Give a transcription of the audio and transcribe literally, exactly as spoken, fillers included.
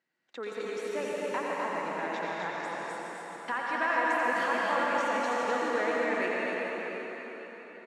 To receive safe and ethical manufacturing practices. Pack your bags with high-quality essentials you'll be wearing your baby.